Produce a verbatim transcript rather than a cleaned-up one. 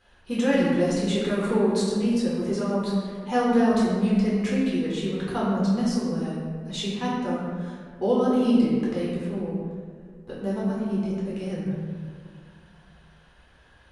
He dreaded lest he should go forwards to meet her with his arms held out in mute entreaty that she would come and nestle there, as she had done, all unheeded the day before, but never unheeded again.